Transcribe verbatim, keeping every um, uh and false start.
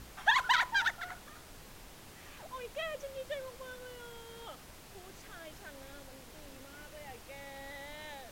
โอ้ยแกฉันดีใจมากๆเลยอ่ะผู้ชายฉันนะมันดีมากเลยอ่ะแก